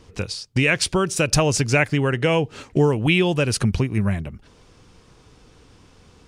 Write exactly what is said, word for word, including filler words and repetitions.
this. The experts that tell us exactly where to go, or a wheel that is completely random.